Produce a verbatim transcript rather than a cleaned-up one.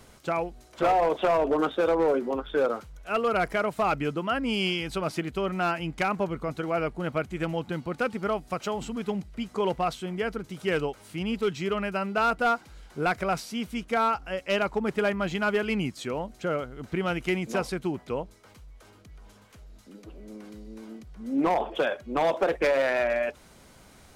Ciao. Ciao, ciao, buonasera a voi, buonasera. Allora, caro Fabio, domani insomma si ritorna in campo per quanto riguarda alcune partite molto importanti, però facciamo subito un piccolo passo indietro e ti chiedo, finito il girone d'andata, la classifica eh, era come te la immaginavi all'inizio? Cioè, prima di che iniziasse no. tutto? No, cioè, no, perché